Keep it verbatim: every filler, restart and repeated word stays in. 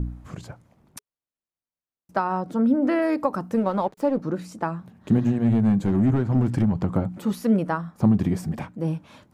부르자. 나 좀 힘들 것 같은 거는 업체를 부릅시다. 김현주님에게는 저희가 위로의 선물 드리면 어떨까요? 좋습니다. 선물 드리겠습니다. 네.